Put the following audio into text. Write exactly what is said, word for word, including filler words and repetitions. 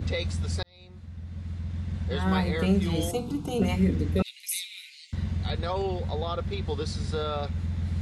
takes the same. There's ah, my air entendi. Fuel. Sempre tem, né? I know a lot of people, this is uh